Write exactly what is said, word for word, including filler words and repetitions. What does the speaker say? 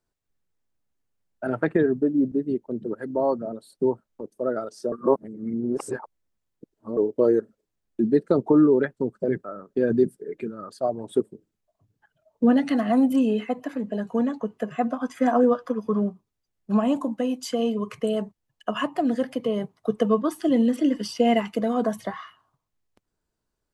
انا فاكر الفيديو دي كنت بحب اقعد على السطوح واتفرج على السما يعني لسه وطاير. البيت كان كله ريحته مختلفة فيها دفء كده صعب اوصفه. وانا كان عندي حته في البلكونه كنت بحب اقعد فيها قوي وقت الغروب، ومعايا كوبايه شاي وكتاب، او حتى من غير كتاب كنت ببص للناس اللي في الشارع كده واقعد اسرح.